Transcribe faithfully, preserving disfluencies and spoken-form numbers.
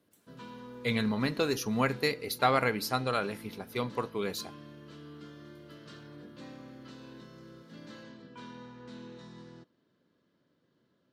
En el momento de su muerte estaba revisando la legislación portuguesa.